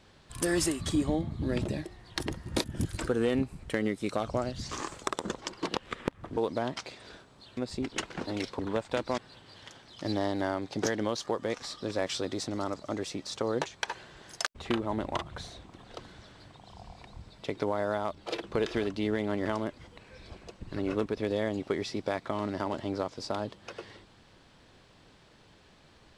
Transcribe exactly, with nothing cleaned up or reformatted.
There is a keyhole right there. Put it in, turn your key clockwise, pull it back on the seat, and you pull the lift up on. And then um, compared to most sport bikes, there's actually a decent amount of under-seat storage. Two helmet locks. Take the wire out, put it through the D-ring on your helmet, and then you loop it through there and you put your seat back on and the helmet hangs off the side.